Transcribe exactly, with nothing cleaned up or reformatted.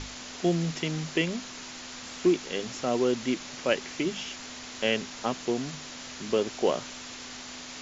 Hum Chim Peng, Sweet and Sour Deep Fried Fish, and Apom Berkuah.